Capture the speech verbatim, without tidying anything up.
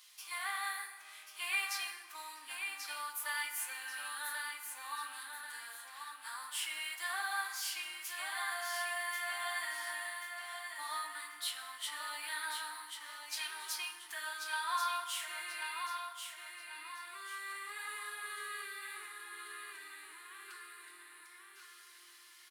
天已经不能够再滋润我们的老去的心田，我们就这样静静的老去。